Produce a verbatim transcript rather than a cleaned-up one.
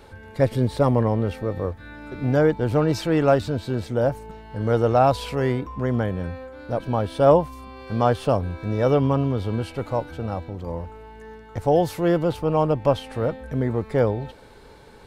catching salmon on this river. Now there's only three licenses left, and we're the last three remaining. That's myself and my son, and the other one was a Mister Cox in Appledore. If all three of us went on a bus trip and we were killed,